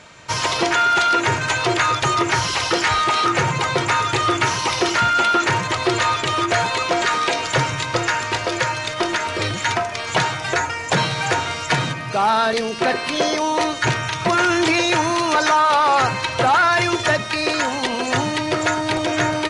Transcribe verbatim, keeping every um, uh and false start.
कारियूं कचियूं कुंडियूं अला कारियूं कचियूं